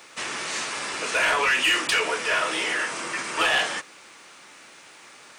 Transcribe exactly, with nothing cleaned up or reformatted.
What the hell are you doing down here? Well,